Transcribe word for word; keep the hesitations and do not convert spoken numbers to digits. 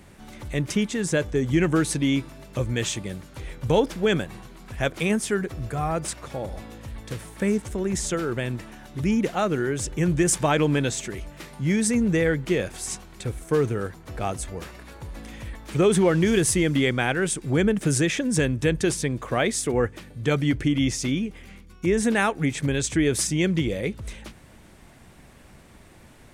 and teaches at the University of Michigan. Both women have answered God's call to faithfully serve and lead others in this vital ministry, using their gifts to further God's work. For those who are new to C M D A Matters, Women Physicians and Dentists in Christ, or W P D C, is an outreach ministry of C M D A